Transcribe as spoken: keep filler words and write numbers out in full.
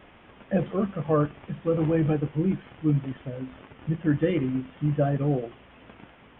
As Urquhart is led away by the police, Wimsey says, Mithridates, he died old.